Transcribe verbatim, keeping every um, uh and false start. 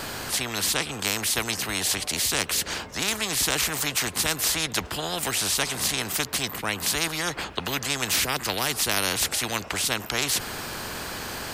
Team in the second game, seventy-three to sixty-six. The evening session featured tenth seed DePaul versus second seed and fifteenth ranked Xavier. The Blue Demons shot the lights out at a sixty-one percent pace.